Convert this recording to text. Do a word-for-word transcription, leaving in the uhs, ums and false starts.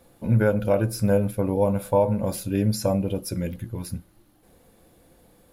Unten werden traditionell in verlorene Formen aus Lehm, Sand oder Zement gegossen.